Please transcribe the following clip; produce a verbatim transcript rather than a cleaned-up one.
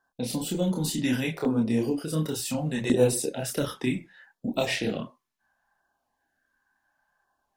Elles sont souvent considérées comme des représentations des déesses Astarté ou Ashéra.